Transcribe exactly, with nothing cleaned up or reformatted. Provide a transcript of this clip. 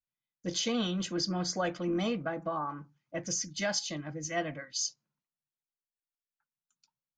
The change was most likely made by Baum at the suggestion of his editors.